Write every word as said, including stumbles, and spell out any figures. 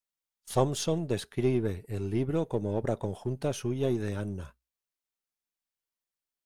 Thompson describe el libro como obra conjunta suya y de Anna.